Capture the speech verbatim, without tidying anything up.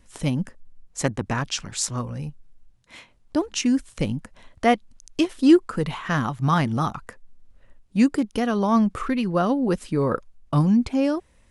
think," said the bachelor slowly, "don't you think that if you could have my luck, you could get along pretty well with your own tail?"